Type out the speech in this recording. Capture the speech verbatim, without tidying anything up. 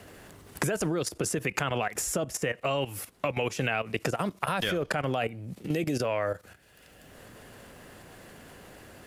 because that's a real specific kind of like subset of emotionality. Because I'm I yeah. feel kind of like niggas are